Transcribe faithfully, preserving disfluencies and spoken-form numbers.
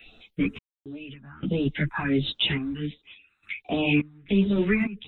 that read about the proposed changes. And these are really